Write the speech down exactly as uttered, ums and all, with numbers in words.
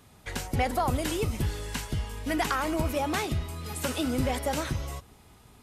Med et vanlig liv. Men det er noe ved meg som ingen vet ennå.